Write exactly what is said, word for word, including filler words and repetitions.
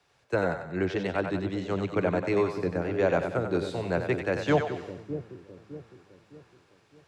Le général de division Nicolas Mathéos est arrivé à la fin de son affectation.